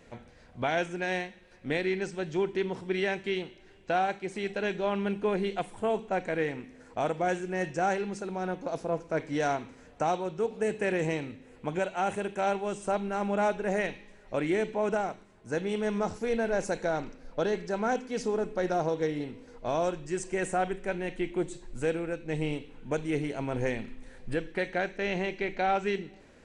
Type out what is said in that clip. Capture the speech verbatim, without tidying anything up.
बाज़ ने मेरी निस्बत झूठी मुखबिरियाँ की ताकि किसी तरह गवर्नमेंट को ही अफरोख्ता करें, और बाज़ ने जाहिल मुसलमानों को अफरोख्ता किया ता वो दुख देते रहें, मगर आखिरकार वो सब नामुराद रहे और ये पौधा ज़मीन में मख्फी न रह सका और एक जमात की सूरत पैदा हो गई, और जिसके साबित करने की कुछ ज़रूरत नहीं, बद यही अमर है। जबकि कहते हैं कि काज़िब